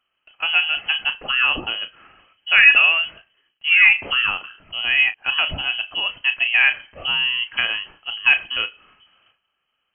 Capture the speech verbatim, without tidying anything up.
Wow. Sorry, though. Yeah, wow. Of course, yeah.